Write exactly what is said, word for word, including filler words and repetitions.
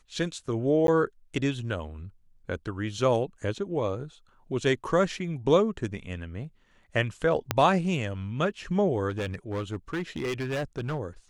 Since the war, it is known that the result, as it was, was a crushing blow to the enemy, and felt by him much more than it was appreciated at the North.